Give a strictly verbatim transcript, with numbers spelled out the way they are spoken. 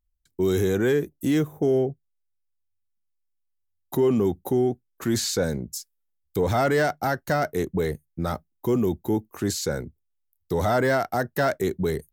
ohere ịhụ Konoko Crescent, tụgharịa aka ekpe na Konoko Crescent, tụgharịa aka ekpe